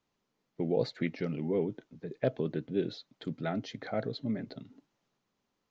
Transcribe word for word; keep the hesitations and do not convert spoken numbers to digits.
The Wall Street Journal wrote that Apple did this to blunt Chicago's momentum.